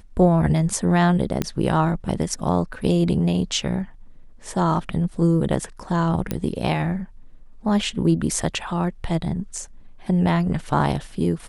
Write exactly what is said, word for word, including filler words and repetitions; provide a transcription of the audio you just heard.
born and surrounded as we are by this all-creating nature, soft and fluid as a cloud or the air, why should we be such hard pedants and magnify a few